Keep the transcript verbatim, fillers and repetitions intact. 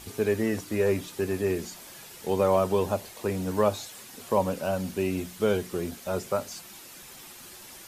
that it is the age that it is, although I will have to clean the rust from it and the verdigris, as that's